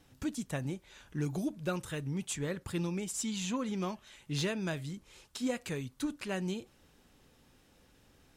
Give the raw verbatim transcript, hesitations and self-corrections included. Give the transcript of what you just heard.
petite année, le groupe d'entraide mutuelle prénommé si joliment J'aime ma vie, qui accueille toute l'année